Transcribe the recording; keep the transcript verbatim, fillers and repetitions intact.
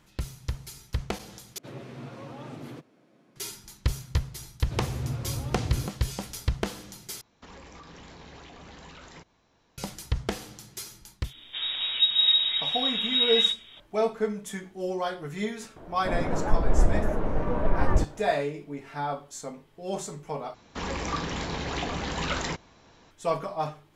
Ahoy viewers, welcome to All Right Reviews. My name is Colin Smith and today we have some awesome products. So I've got a